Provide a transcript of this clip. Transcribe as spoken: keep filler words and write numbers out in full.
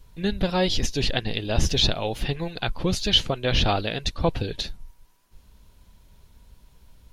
Der Innenbereich ist durch eine elastische Aufhängung akustisch von der Schale entkoppelt.